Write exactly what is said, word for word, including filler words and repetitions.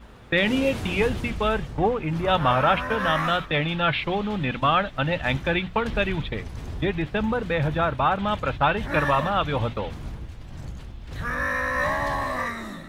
તેણીએ ટીએલસી પર go India Maharashtra નામના તેણીના શોનું નિર્માણ અને એન્કરિંગ પણ કર્યું છે, જે ડિસેમ્બર બે હજાર બારમાં પ્રસારિત કરવામાં આવ્યો હતો.